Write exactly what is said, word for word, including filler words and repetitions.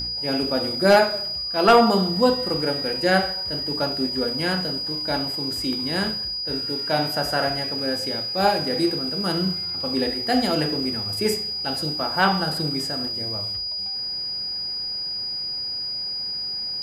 Jangan lupa juga kalau membuat program kerja, tentukan tujuannya, tentukan fungsinya, tentukan sasarannya kepada siapa. Jadi teman-teman apabila ditanya oleh pembina OSIS langsung paham, langsung bisa menjawab.